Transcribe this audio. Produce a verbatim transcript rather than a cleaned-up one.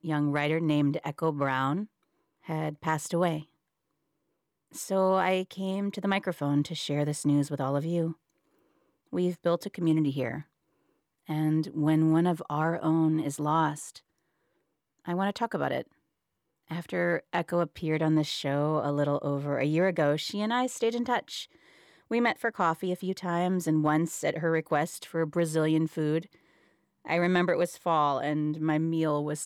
young writer named Echo Brown had passed away. So I came to the microphone to share this news with all of you. We've built a community here, and when one of our own is lost, I want to talk about it. After Echo appeared on this show a little over a year ago, she and I stayed in touch. We met for coffee a few times, and once at her request for Brazilian food. I remember it was fall, and my meal was